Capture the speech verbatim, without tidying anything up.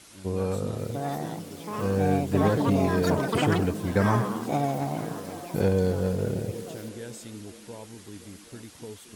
ودلوقتي في شغل في الجامعة. آه،